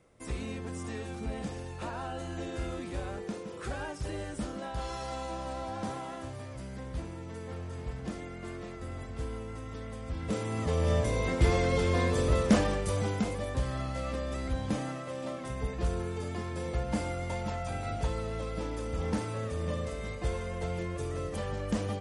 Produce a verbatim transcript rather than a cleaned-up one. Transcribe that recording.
See but still cling. Hallelujah, Christ is alive.